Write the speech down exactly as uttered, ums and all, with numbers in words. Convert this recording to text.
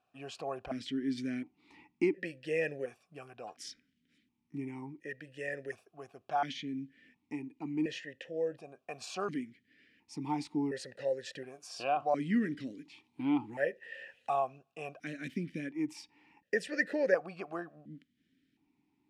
your story, Pastor, is that it began with young adults. You know, it began with, with a passion and a ministry towards and, and serving some high schoolers, some college students yeah. while you were in college, yeah. right? Um, and I, I think that it's it's really cool that we get we're